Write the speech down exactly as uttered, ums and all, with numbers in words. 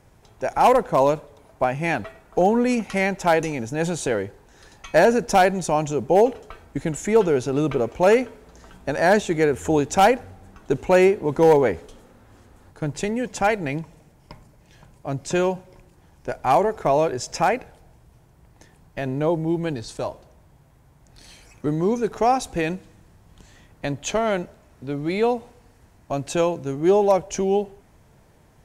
the outer collet by hand. Only hand tightening is necessary. As it tightens onto the bolt, you can feel there is a little bit of play, and as you get it fully tight, the play will go away. Continue tightening until the outer collet is tight and no movement is felt. Remove the cross pin and turn the wheel until the wheel lock tool